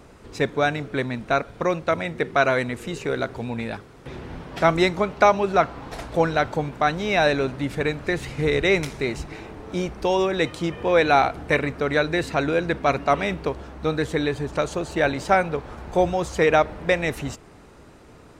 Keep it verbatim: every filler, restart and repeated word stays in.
se puedan implementar prontamente para beneficio de la comunidad. También contamos la, con la compañía de los diferentes gerentes y todo el equipo de la Territorial de Salud del departamento, donde se les está socializando cómo será beneficioso